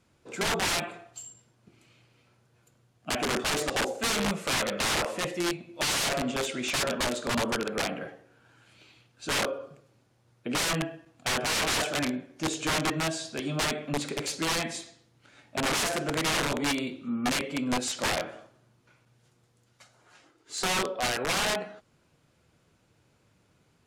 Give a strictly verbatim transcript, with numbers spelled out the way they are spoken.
drill blank. I can replace the whole thing for like a dollar fifty, or I can just resharpen it when it's going over to the grinder. So, again, I apologize for any disjointedness that you might experience, and the rest of the video will be making the scribe. So, I lied.